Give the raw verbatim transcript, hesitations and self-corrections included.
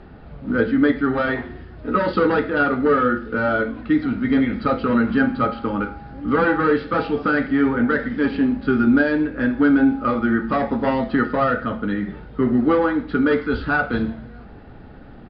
as you make your way. I'd also like to add a word, uh, Keith was beginning to touch on it, and Jim touched on it. Very, very special thank you and recognition to the men and women of the Ripalpa Volunteer Fire Company who were willing to make this happen